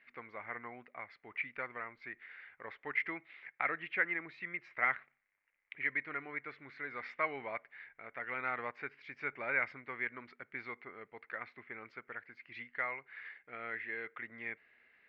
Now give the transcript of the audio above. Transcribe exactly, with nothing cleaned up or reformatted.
v tom zahrnout a spočítat v rámci rozpočtu. A rodiče ani nemusí mít strach, že by tu nemovitost museli zastavovat takhle na dvacet třicet let. Já jsem to v jednom z epizod podcastu Finance prakticky říkal, že klidně